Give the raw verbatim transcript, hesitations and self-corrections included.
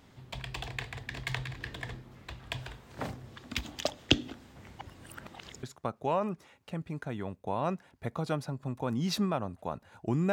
숙박권, 캠핑카 이용권, 백화점 상품권 이십만 원권, 온라인